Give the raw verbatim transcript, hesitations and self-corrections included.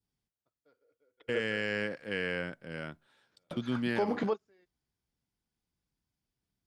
É, é, é. Tudo me... Como que você